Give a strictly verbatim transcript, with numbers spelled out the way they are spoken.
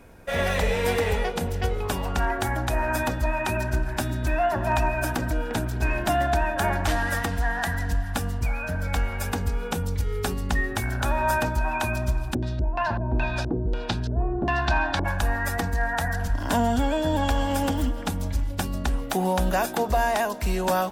Kuonga kubaya ukiwa